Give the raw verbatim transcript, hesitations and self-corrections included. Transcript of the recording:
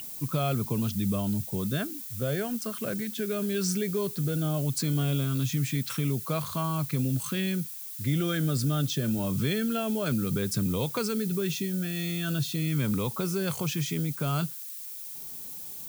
קהל וכל מה שדיברנו קודם, והיום צריך להגיד שגם יש זליגות בין הערוצים האלה, אנשים שהתחילו ככה כמומחים, גילו עם הזמן שהם אוהבים לעמוד, הם לא, בעצם לא כזה מתביישים אנשים, הם לא כזה חוששים מקהל,